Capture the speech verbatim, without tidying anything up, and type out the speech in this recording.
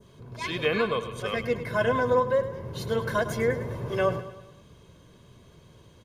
Siguiendo nosotros. Like I could cut him a little bit, just little cuts here, you know.